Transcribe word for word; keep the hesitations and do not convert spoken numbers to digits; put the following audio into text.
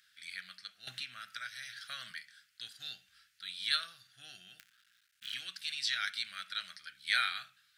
ली है, मतलब ओ की मात्रा है ह में, तो हो, तो य हो योद के नीचे आ की मात्रा मतलब या,